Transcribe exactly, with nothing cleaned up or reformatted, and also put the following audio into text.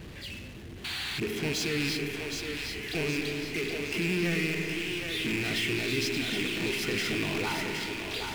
Les Françaises ont été nationalistic professional life.